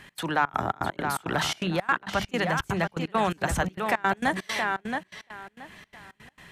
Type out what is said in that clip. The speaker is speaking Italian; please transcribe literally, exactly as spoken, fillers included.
sulla, sulla, sulla scia, a partire dal sindaco di Londra, Sadiq Khan,